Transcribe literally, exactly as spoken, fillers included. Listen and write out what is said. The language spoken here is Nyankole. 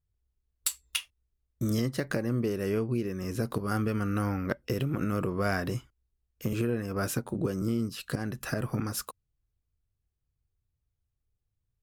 Nyenkya kare embeera y'obwire neeza kuba mbi munonga erimu n'orubaare. Enjura neebaasa kugwa nyingi kandi tihariho masiko.